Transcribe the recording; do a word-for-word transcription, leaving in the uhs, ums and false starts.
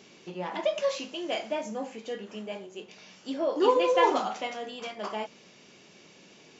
I think cause she think that there's no future between them is it 以后 if next time got a family then the guy